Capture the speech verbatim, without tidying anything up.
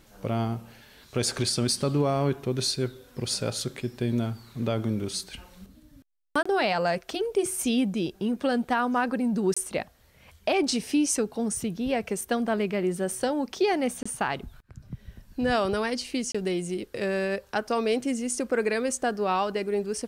para a inscrição estadual e todo esse processo que tem na, da agroindústria. Manuela, quem decide implantar uma agroindústria? É difícil conseguir a questão da legalização? O que é necessário? Não, não é difícil, Daisy. Uh, atualmente existe o Programa Estadual de Agroindústria